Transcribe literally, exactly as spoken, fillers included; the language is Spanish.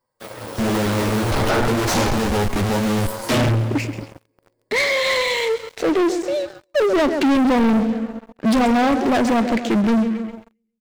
Pero sí, o sea, piénsalo. Ya la, o sea, porque